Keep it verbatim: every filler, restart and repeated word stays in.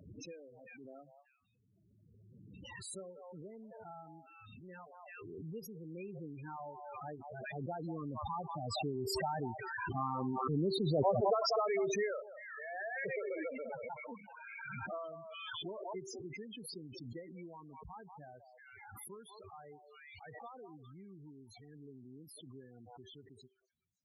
too, you know? So then, um, now, this is amazing how I, I got you on the podcast here with Scotty. Um, and this is like... Oh, I thought Scotty was here. um, well, it's, it's interesting to get you on the podcast. First, I, I thought it was you who was handling the Instagram for Circus